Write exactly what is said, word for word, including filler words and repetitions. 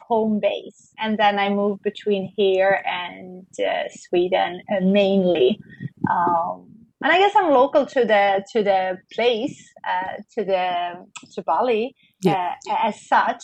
home base. And then I moved between here and uh, Sweden uh, mainly. Um, and I guess I'm local to the to the place, uh, to the to Bali yeah. uh, as such.